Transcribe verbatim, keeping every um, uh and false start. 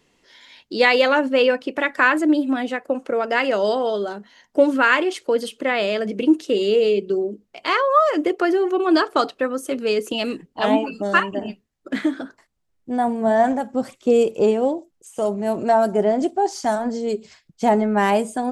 E aí ela veio aqui para casa, minha irmã já comprou a gaiola, com várias coisas para ela, de brinquedo. É uma... Depois eu vou mandar foto para você ver, assim, é, é um Ai, manda. carinho. Não manda, porque eu sou meu, minha grande paixão de, de animais são